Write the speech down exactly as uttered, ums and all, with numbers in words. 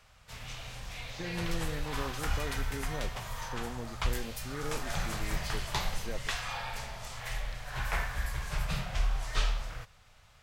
Тем не менее, мы должны также признать, что во многих районах мира усиливается взятость.